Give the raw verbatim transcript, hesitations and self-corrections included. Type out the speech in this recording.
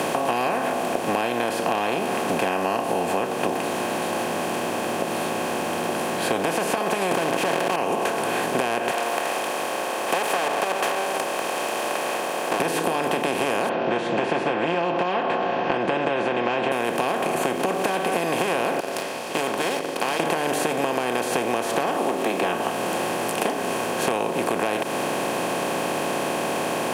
R minus I gamma over two. So this is something you can check out, that if I put this quantity here, this, this is the real part, and then there is an imaginary part. If we put that in here, it would be I times sigma minus sigma star would be gamma. Okay? So you could write